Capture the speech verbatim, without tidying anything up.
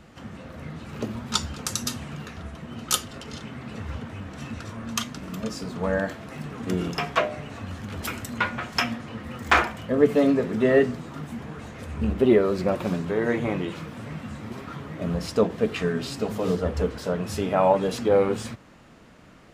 This is where the everything that we did in the video is going to come in very handy. And the still pictures, still photos I took, so I can see how all this goes.